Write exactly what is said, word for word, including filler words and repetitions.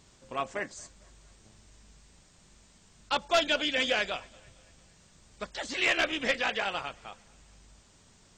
Profits. अब कोई नबी नहीं आएगा, तो किस लिए नबी भेजा जा रहा था?